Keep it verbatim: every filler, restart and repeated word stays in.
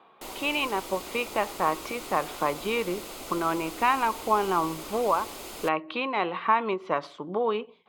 Lakini inapofika saa tisa alfajiri kunaonekana kuwa na mvua, lakini Alhamisi asubuhi